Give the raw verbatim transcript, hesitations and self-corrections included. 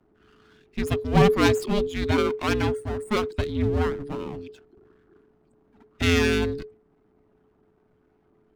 He's like, what if I told you that I know for a fact that you were involved? And